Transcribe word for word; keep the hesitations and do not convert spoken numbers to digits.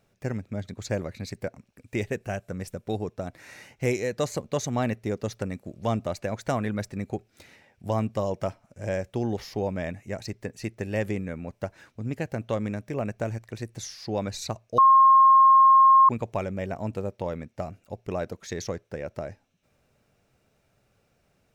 termit myös niin kuin selväksi, niin sitten tiedetään, että mistä puhutaan. Hei, tuossa mainittiin jo tuosta niin kuin Vantaasta, onko tämä on ilmeisesti niin kuin Vantaalta eh, tullut Suomeen ja sitten, sitten levinnyt, mutta, mutta mikä tämän toiminnan tilanne tällä hetkellä sitten Suomessa on? Kuinka paljon meillä on tätä toimintaa, oppilaitoksia, soittajia tai?